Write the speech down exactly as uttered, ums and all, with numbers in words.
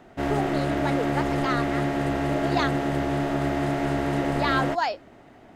พรุ่งนี้วันหยุดราชการนะรู้หรือยังยาวด้วย